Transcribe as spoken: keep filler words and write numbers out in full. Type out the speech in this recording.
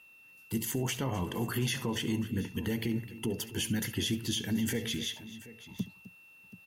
Dit voorstel houdt ook risico's in met bedekking tot besmettelijke ziektes en infecties.